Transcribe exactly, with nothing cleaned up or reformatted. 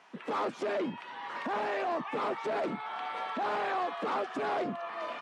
Fauci! Hail Fauci! Hail Fauci!